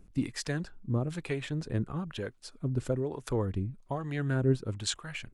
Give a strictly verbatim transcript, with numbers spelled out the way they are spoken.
The extent, modifications, and objects of the federal authority are mere matters of discretion.